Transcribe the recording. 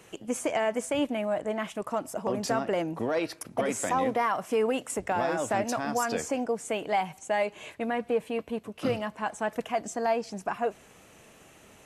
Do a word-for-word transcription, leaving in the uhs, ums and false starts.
This, uh, this evening we're at the National Concert Hall oh, in tonight. Dublin. Great, great venue. It sold out a few weeks ago, wow, so fantastic. Not one single seat left. So there may be a few people queuing up outside for cancellations, but hope.